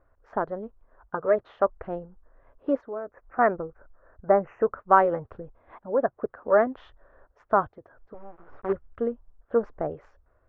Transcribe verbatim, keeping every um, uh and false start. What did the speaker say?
Suddenly a great shock came. His world trembled, then shook violently, and with a quick wrench started to move swiftly through space.